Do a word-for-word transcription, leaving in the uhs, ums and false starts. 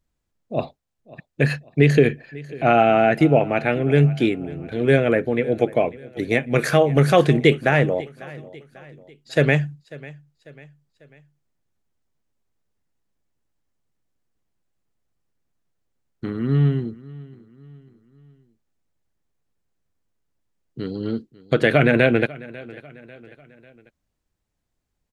อ๋อนี่คืออ่าที่บอกมาทั้งเรื่องกลิ่นทั้งเรื่องอะไรพวกนี้องค์ประกอบอย่างเงี้ยมันเข้ามันเข้าถึงเด็กได้เหรอใช่ไหมอืมอืมเข้าใจก็อันนั้นอันนั้น